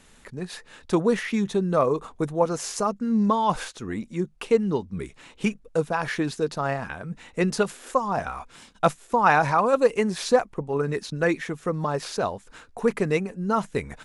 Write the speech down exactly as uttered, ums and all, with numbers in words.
to wish you to know with what a sudden mastery you kindled me, heap of ashes that I am, into fire, a fire, however inseparable in its nature from myself, quickening nothing,